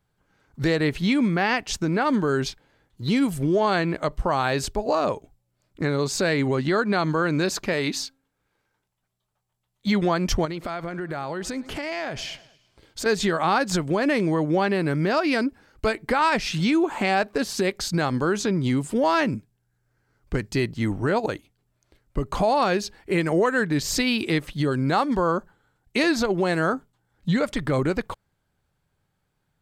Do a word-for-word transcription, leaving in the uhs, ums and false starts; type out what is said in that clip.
that if you match the numbers, you've won a prize below. And it'll say, well, your number in this case, you won twenty-five hundred dollars in cash. Says your odds of winning were one in a million, but gosh, you had the six numbers and you've won. But did you really? Because in order to see if your number is a winner, you have to go to the